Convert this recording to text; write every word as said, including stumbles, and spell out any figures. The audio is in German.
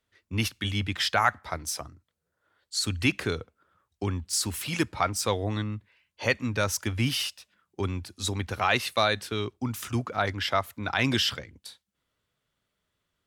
nicht beliebig stark panzern. Zu dicke und zu viele Panzerungen hätten das Gewicht und somit Reichweite und Flugeigenschaften eingeschränkt.